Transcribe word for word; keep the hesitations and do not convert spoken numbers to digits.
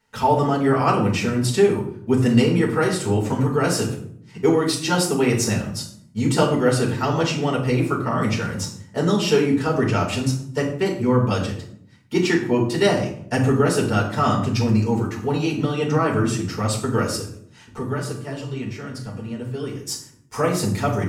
Call them on your auto insurance too with the Name Your Price tool from Progressive. It works just the way it sounds. You tell Progressive how much you want to pay for car insurance, and they'll show you coverage options that fit your budget. Get your quote today at Progressive dot com to join the over twenty-eight million drivers who trust Progressive. Progressive Casualty Insurance Company and Affiliates. Price and coverage